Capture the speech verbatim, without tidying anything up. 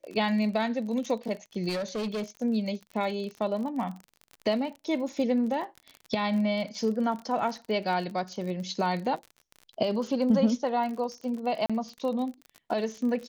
Yani bence bunu çok etkiliyor. Şey geçtim yine hikayeyi falan ama demek ki bu filmde yani Çılgın Aptal Aşk diye galiba çevirmişlerdi. E, bu Hı filmde hı. işte Ryan Gosling ve Emma Stone'un arasındaki